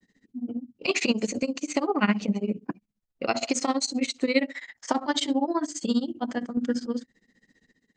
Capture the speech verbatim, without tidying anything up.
Enfim, você tem que ser uma máquina. Eu acho que só não substituíram só continuam assim, contratando pessoas